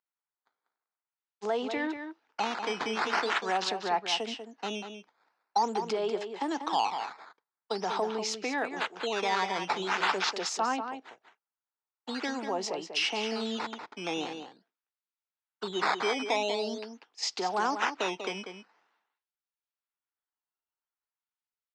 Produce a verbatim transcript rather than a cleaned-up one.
Later, after Jesus' resurrection, and on the day of Pentecost, when the Holy Spirit was poured out on Jesus' disciples, Peter was a changed man. He was still bold, still outspoken,